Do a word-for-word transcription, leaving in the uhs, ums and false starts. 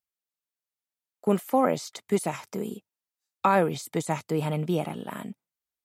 Kun Forrest pysähtyi, Iris pysähtyi hänen vierellään.